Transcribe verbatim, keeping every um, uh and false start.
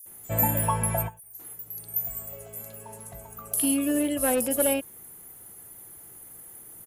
കീഴൂരിൽ വൈദ്യുത ലൈൻ